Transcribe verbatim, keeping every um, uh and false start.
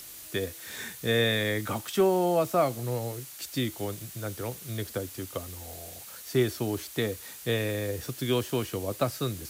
て、えー、学長はさこのきっちりこうなんていうのネクタイっていうかあの清掃して、えー、卒業証書を渡すんです